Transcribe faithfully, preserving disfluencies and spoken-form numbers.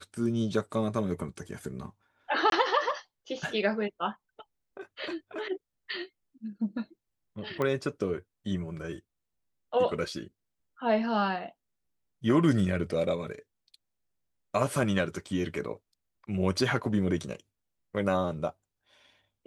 普通に若干頭良くなった気がするな。知識が増えた。これちょっといい問題。いい子だし。はいはい。夜になると現れ、朝になると消えるけど、持ち運びもできない。これなんだ？